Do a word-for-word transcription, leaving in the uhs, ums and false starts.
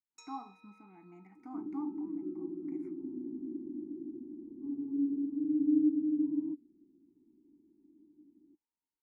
Todos, no solo almendras, todo, todo comen con queso.